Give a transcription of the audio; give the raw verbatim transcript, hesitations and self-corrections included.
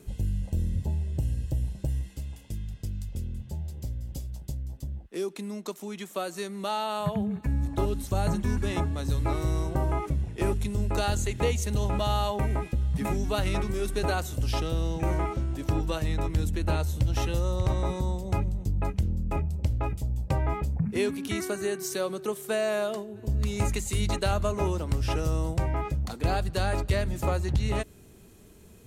Eu que nunca fui de fazer mal, todos fazem do bem, mas eu não. Eu que nunca aceitei ser normal, vivo varrendo meus pedaços no chão. Vivo varrendo meus pedaços no chão. Eu que quis fazer do céu meu troféu e esqueci de dar valor ao meu chão. A gravidade quer me fazer de ré.